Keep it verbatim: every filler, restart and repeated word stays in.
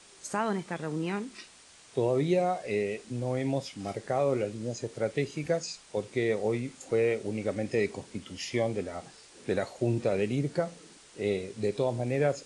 en esta reunión? Todavía eh, no hemos marcado las líneas estratégicas porque hoy fue únicamente de constitución de la, de la Junta del I R C A. Eh, de todas maneras,